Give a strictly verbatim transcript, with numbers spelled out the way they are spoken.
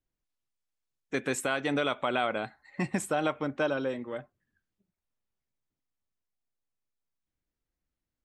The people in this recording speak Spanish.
Te te estaba yendo la palabra. Está en la punta de la lengua.